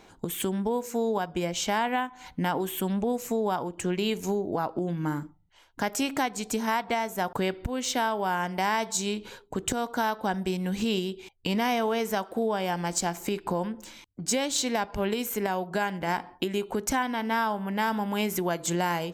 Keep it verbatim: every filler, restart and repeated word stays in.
usumbufu wa biashara na usumbufu wa utulivu wa umma. Katika jitihada za kuepusha waandaaji kutoka kwa mbinu hii inayoweza kuwa ya machafiko, jeshi la polisi la Uganda ilikutana nao mnamo mwezi wa Julai